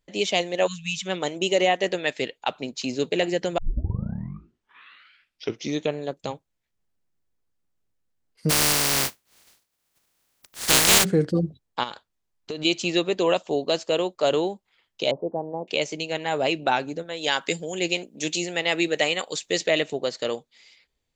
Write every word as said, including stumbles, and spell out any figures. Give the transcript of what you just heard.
है, शायद मेरा उस बीच में मन भी करे आता है, तो मैं फिर अपनी चीजों पे लग जाता हूँ, सब चीजें करने लगता हूँ। सही है फिर तो। हाँ, तो ये चीजों पे थोड़ा फोकस करो करो कैसे करना है कैसे नहीं करना है भाई, बाकी तो मैं यहाँ पे हूँ, लेकिन जो चीज मैंने अभी बताई ना उस पे पहले फोकस करो।